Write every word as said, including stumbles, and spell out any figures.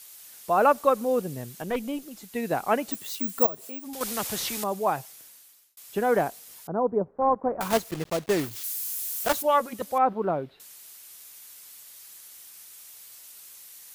But I love God more than them, and they need me to do that. I need to pursue God even more than I pursue my wife. Do you know that? And I will be a far greater husband if I do. That's why I read the Bible loads.